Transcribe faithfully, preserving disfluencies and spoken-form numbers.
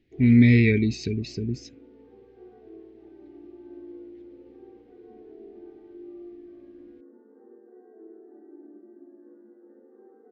Un medio, listo, listo, listo.